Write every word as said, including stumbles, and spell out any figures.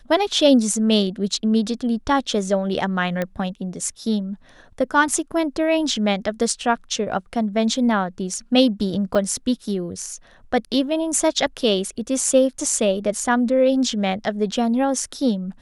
When a change is made which immediately touches only a minor point in the scheme, the consequent derangement of the structure of conventionalities may be inconspicuous. But even in such a case, it is safe to say that some derangement of the general scheme